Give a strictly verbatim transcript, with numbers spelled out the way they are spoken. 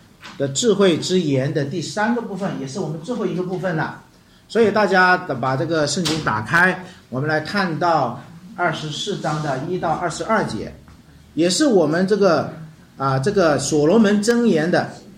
的智慧之言的第三个部分，也是我们最后一个部分了。所以大家把这个圣经打开，我们来看到二十四章的一到二十二节，也是我们这个啊这个所罗门箴言的